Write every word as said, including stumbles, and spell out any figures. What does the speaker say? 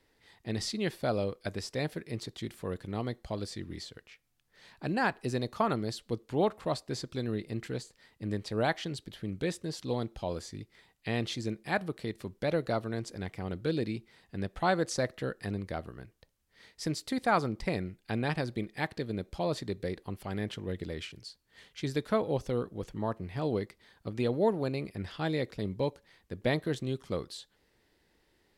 and a senior fellow at the Stanford Institute for Economic Policy Research. Anat is an economist with broad cross-disciplinary interest in the interactions between business, law, and policy, and she's an advocate for better governance and accountability in the private sector and in government. Since two thousand ten, Anat has been active in the policy debate on financial regulations. She's the co-author with Martin Hellwig of the award-winning and highly acclaimed book, The Banker's New Clothes.